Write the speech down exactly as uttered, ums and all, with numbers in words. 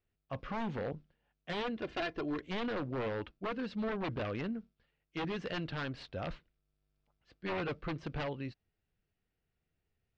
approval, and the fact that we're in a world where there's more rebellion. It is end-time stuff. Spirit of principalities